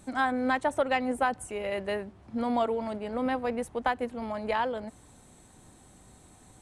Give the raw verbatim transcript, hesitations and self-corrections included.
În această organizație de numărul unu din lume voi disputa titlul mondial în